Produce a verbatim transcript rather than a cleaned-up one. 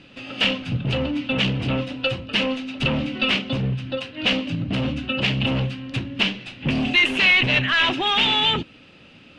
They say that I won't